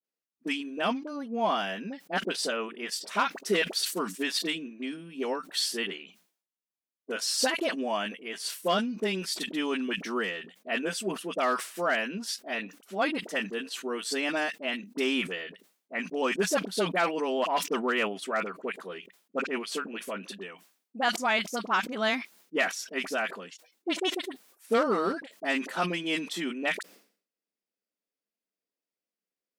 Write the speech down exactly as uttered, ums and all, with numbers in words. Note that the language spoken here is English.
The number one episode is Top Tips for Visiting New York City. The second one is Fun Things to Do in Madrid, and this was with our friends and flight attendants, Rosanna and David. And boy, this episode got a little off the rails rather quickly, but it was certainly fun to do. That's why it's so popular. Yes, exactly. Third, and coming into next